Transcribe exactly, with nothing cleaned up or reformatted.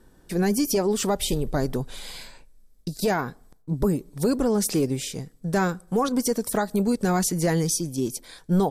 Найдите, я лучше вообще не пойду. Я бы выбрала следующее. Да, может быть, этот фрак не будет на вас идеально сидеть, но